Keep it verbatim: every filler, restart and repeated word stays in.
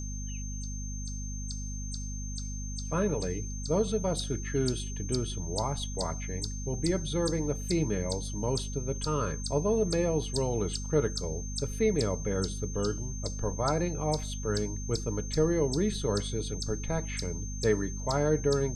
Finally, those of us who choose to do some wasp watching will be observing the females most of the time. Although the male's role is critical, the female bears the burden of providing offspring with the material resources and protection they require during